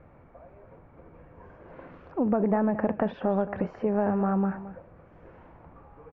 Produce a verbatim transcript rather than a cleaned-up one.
У Богдана Карташова красивая мама.